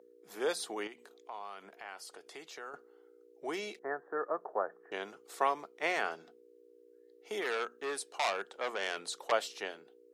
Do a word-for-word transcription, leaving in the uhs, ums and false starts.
This week on Ask a Teacher, we answer a question from Anne. Here is part of Anne's question.